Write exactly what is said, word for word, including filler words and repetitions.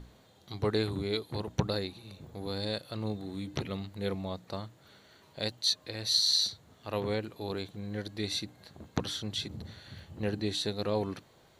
बड़े हुए और पढ़ाई की। वह अनुभवी फिल्म निर्माता एच एस रावल और एक निर्देशित प्रशंसित निर्देशक राहुल